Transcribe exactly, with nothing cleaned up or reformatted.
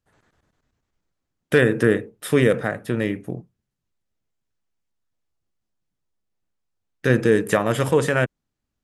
对对，粗野派就那一部。对对，讲的是后现代。